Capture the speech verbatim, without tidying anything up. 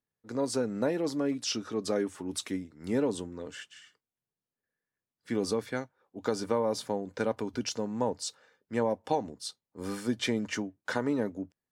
diagnozę najrozmaitszych rodzajów ludzkiej nierozumności. Filozofia ukazywała swą terapeutyczną moc, miała pomóc w wycięciu kamienia głupota